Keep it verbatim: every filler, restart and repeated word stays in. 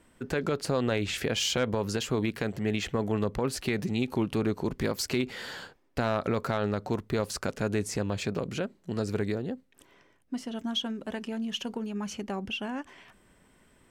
tego, co najświeższe, bo w zeszły weekend mieliśmy ogólnopolskie Dni Kultury Kurpiowskiej. Ta lokalna kurpiowska tradycja ma się dobrze u nas w regionie? Myślę, że w naszym regionie szczególnie ma się dobrze.